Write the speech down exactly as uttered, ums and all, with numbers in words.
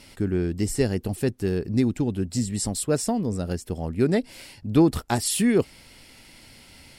que le dessert est en fait né autour de dix-huit cent soixante dans un restaurant lyonnais. D'autres assurent